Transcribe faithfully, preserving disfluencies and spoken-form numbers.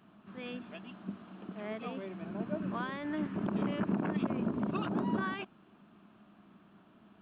See? Ready? Ready? Oh, wait a minute. One, two, three. Slide.